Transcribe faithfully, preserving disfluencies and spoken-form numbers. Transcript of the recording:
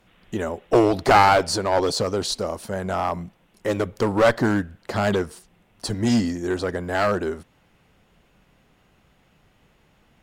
you know, old gods and all this other stuff. And um, and the the record kind of, to me, there's like a narrative